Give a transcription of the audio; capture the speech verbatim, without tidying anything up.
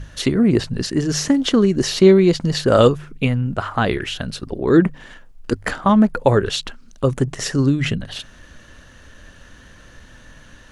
Seriousness is essentially the seriousness of, in the higher sense of the word, the comic artist of the disillusionist.